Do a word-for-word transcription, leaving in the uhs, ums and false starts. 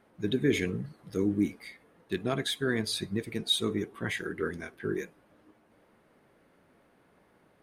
The division, though weak, did not experience significant Soviet pressure during that period.